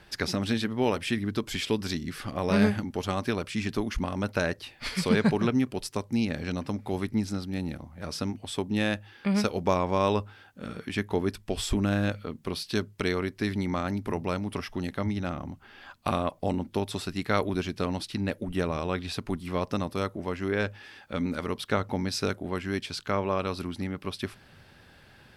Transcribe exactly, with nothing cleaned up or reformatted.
Dneska samozřejmě, že by bylo lepší, kdyby to přišlo dřív, ale mm. pořád je lepší, že to už máme teď. Co je podle mě podstatný je, že na tom covid nic nezměnil. Já jsem osobně mm. se obával, že covid posune prostě priority vnímání problému trošku někam jinam. A on to, co se týká udržitelnosti, neudělal. Ale když se podíváte na to, jak uvažuje Evropská komise, jak uvažuje česká vláda s různými prostě